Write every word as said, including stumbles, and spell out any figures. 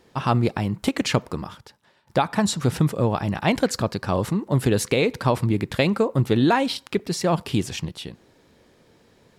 haben wir einen Ticketshop gemacht. Da kannst du für fünf Euro eine Eintrittskarte kaufen und für das Geld kaufen wir Getränke und vielleicht gibt es ja auch Käseschnittchen.